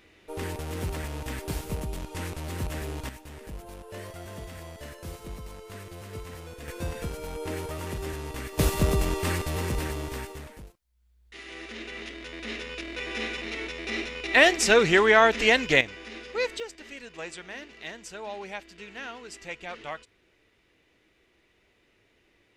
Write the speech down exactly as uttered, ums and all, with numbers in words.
And so here we are at the end game. We've just defeated Laserman, and so all we have to do now is take out Dark